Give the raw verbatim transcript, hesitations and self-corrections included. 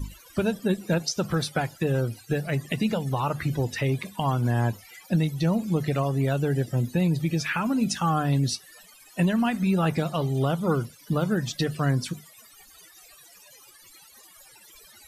But that, that's the perspective that I, I think a lot of people take on that, and they don't look at all the other different things, because how many times, and there might be like a, a lever leverage difference.